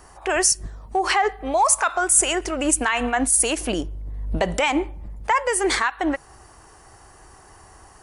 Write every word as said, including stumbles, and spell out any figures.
doctors who help most couples sail through these nine months safely. But then, that doesn't happen with